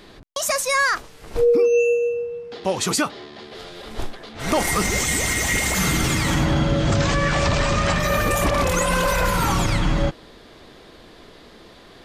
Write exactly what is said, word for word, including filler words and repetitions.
你小心啊！报小象，到此。